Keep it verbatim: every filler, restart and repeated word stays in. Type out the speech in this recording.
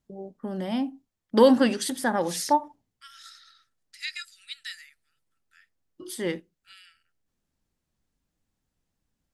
오, 그러네. 넌 그 예순 살 하고 싶어? 되게 고민되네, 이거. 그치? 음.